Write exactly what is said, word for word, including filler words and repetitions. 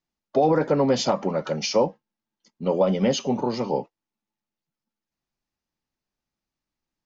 Pobre que només sap una cançó, no guanya més que un rosegó.